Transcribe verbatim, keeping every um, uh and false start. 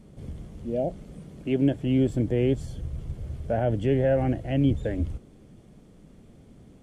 Yep. Even if you're using baits that have a jig head on anything.